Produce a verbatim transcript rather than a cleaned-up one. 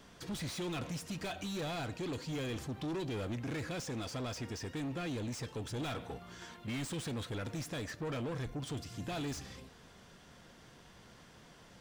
Exposición artística I A Arqueología del Futuro de David Rejas en la Sala setecientos setenta y Alicia Cox del Arco. Lienzos en los que el artista explora los recursos digitales